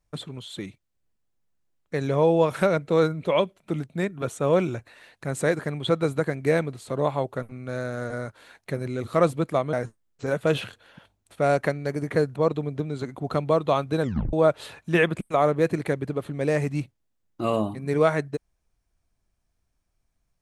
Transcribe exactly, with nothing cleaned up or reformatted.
ناس ونصين. اللي هو انتوا انتوا عبتوا انتوا الاثنين، بس هقول لك. كان سعيد، كان المسدس ده كان جامد الصراحه، وكان آه، كان اللي الخرز بيطلع منه سريع فشخ. فكان دي كانت برضو من ضمن الذك- وكان برضو عندنا اللي هو لعبه العربيات اللي كانت بتبقى في الملاهي دي. اه. ان الواحد